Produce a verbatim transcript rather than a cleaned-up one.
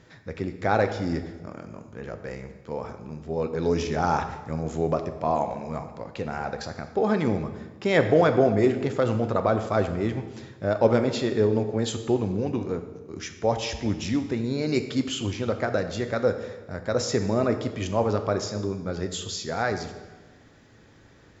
Daquele cara que, não, não, veja bem, porra, não vou elogiar, eu não vou bater palma, não, não que nada, que sacanagem. Porra nenhuma. Quem é bom é bom mesmo, quem faz um bom trabalho faz mesmo. É, obviamente eu não conheço todo mundo, o esporte explodiu, tem N equipes surgindo a cada dia, a cada, a cada semana, equipes novas aparecendo nas redes sociais.